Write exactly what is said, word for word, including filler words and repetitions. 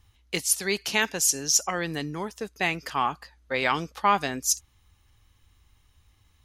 Its three campuses are in the north of Bangkok, Rayong Province